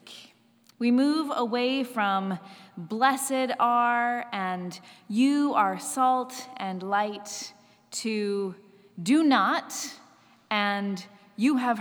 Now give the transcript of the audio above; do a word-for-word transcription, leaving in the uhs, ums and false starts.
We move away from blessed are and you are salt and light to do not and you have